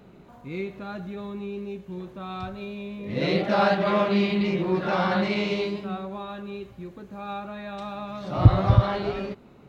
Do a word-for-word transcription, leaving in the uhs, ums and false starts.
Etadionini bhutani Etadionini bhutani Sarvani tyupataraya Sarvani